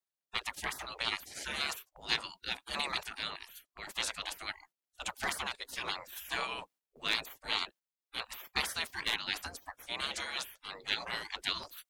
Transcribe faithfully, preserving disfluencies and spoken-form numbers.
that the person will be at the highest level of any mental illness or physical disorder. The depression is becoming so widespread, especially for adolescents, for teenagers, and younger adults.